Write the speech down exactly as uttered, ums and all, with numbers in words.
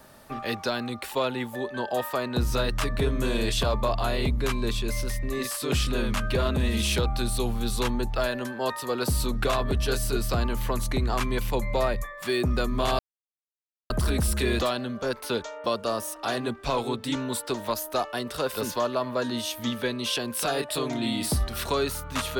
Ey, deine Quali wurde nur auf eine Seite gemischt, aber eigentlich ist es nicht so schlimm, gar nicht. Ich hatte sowieso mit einem Ort, weil es so garbage ist. Eine Fronts ging an mir vorbei, wegen der Matrix-Kid. Deinem Battle war das eine Parodie, musste was da eintreffen. Das war langweilig, wie wenn ich eine Zeitung lies. Du freust dich, wenn